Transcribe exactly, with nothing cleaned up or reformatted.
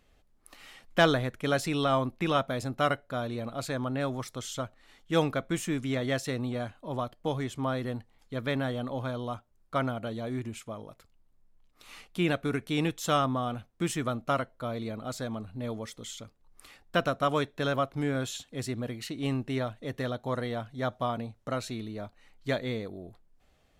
Tällä hetkellä sillä on tilapäisen tarkkailijan asema neuvostossa, jonka pysyviä jäseniä ovat Pohjoismaiden ja Venäjän ohella Kanada ja Yhdysvallat. Kiina pyrkii nyt saamaan pysyvän tarkkailijan aseman neuvostossa. Tätä tavoittelevat myös esimerkiksi Intia, Etelä-Korea, Japani, Brasilia ja E U.